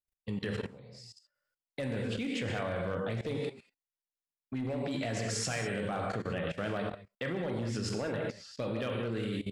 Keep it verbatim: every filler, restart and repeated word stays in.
in different ways. In the future, however, I think we won't be as excited about Kubernetes, right? Like everyone uses Linux, but we don't really